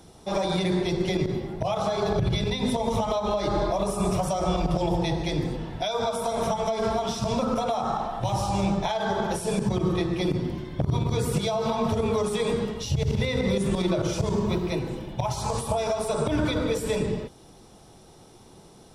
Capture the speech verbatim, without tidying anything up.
Ерікті еткен, бар жайды білгеннен соң хан Абылай ырысын қазағының толықты еткен. Әу бастан ханға айтылған шындық қана басшының әрбір ісін көрікті еткен. Бүгінгі зиялының түрін көрсең, шетінен өзін ойлап шөгіп кеткен. Басшылық сұрай қалса бүлк етпестен